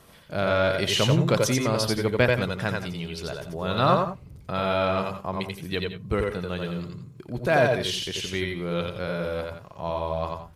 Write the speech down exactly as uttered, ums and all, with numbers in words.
Uh, és a munka címe az pedig a Batman Continues lett volna, uh, amit ugye Burton nagyon utált, és, és végül uh, a